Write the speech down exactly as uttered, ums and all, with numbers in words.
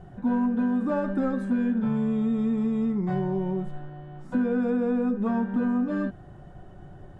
Conduza teus filhinhos cedo ao trono